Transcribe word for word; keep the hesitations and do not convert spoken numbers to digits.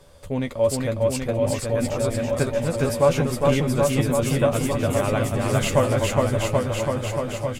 Elektronik auskennen, auskennen, auskennen. Also das, das war schon gegeben, dass jeder jeder lang, lang, lang,